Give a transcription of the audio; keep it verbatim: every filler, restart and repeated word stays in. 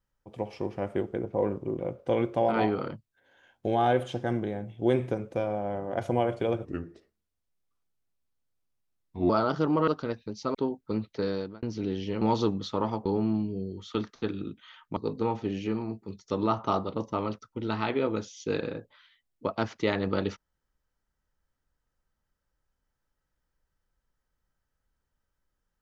ما تروحش ومش عارف ايه وكده، فاضطريت طبعا اقعد ايوه ايوه. وما عرفتش اكمل يعني. وانت انت اخر مره لعبت رياضه كانت امتى؟ هو انا اخر مره كانت من سنه، كنت بنزل الجيم واظب بصراحه يوم، ووصلت المقدمه في الجيم، كنت طلعت عضلات وعملت كل حاجه، بس آه، وقفت يعني بقى لي.